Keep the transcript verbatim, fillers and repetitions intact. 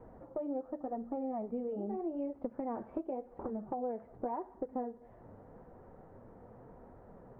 Explain real quick what I'm planning on doing. I'm going to use to print out tickets from the Polar Express because